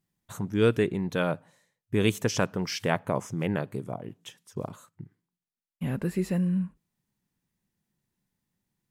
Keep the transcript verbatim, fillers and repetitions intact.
machen würde, in der Berichterstattung stärker auf Männergewalt zu achten. Ja, das ist ein